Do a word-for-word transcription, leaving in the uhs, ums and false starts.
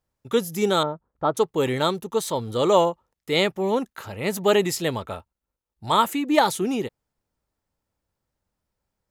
उगच दिना ताचो परिणाम तुका समजलो तें पळोवन खरेंच बरें दिसलें म्हाका. माफी बी आसूं दी रे.